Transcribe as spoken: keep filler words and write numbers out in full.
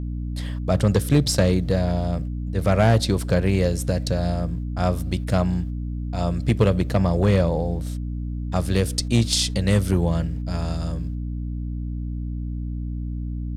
But on the flip side, uh, the variety of careers that um, have become, um, people have become aware of, have left each and everyone um,